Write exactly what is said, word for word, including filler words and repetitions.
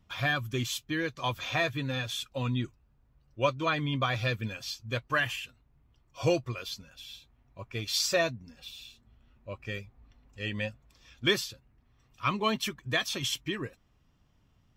have the spirit of heaviness on you. What do I mean by heaviness? Depression, hopelessness, okay, sadness, okay, amen. Listen, I'm going to, that's a spirit.